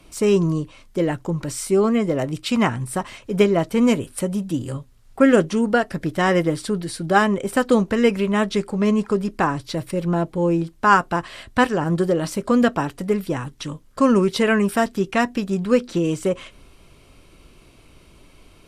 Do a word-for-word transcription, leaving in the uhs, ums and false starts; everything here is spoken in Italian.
segni della compassione, della vicinanza e della tenerezza di Dio. Quello a Giuba, capitale del Sud Sudan, è stato un pellegrinaggio ecumenico di pace, afferma poi il Papa, parlando della seconda parte del viaggio. Con lui c'erano infatti i capi di due chiese,